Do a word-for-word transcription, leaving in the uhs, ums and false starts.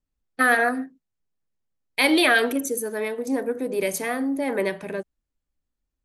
Ah, e lì anche c'è stata mia cugina proprio di recente, me ne ha parlato.